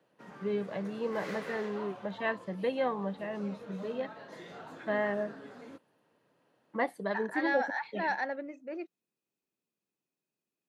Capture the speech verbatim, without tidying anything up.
بيبقى ليه م مثلًا مشاعر سلبية ومشاعر مش سلبية، ف بس بقى لأ، بنسيب أنا الموضوع إحنا أنا بالنسبة لي